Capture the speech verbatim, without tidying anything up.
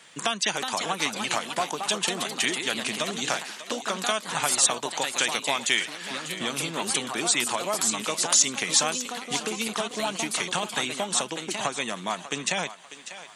唔單止係台灣嘅議題，包括爭取民主、人權等議題，都更加係受到國際嘅關注。楊憲宏仲表示，台灣唔能夠獨善其身，亦都應該關注其他地方受到迫害嘅人民，並且係